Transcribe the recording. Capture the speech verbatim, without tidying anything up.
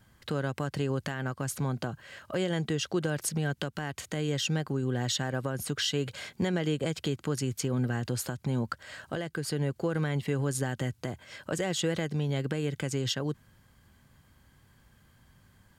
Viktor a Patriótának azt mondta, a jelentős kudarc miatt a párt teljes megújulására van szükség, nem elég egy-két pozíción változtatniuk. A leköszönő kormányfő hozzátette, az első eredmények beérkezése után